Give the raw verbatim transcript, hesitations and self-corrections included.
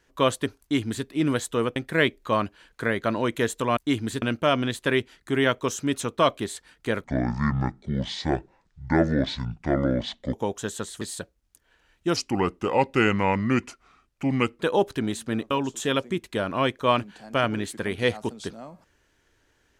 Kaasti ihmiset investoivat Kreikkaan. Kreikan oikeistolainen ihmisinen pääministeri Kyriakos Mitsotakis kertoi viime kuussa Davosin talouskokouksessa Svissä. Jos tulette Ateenaan nyt, tunnette optimismin, ollut siellä pitkään aikaan, pääministeri hehkutti.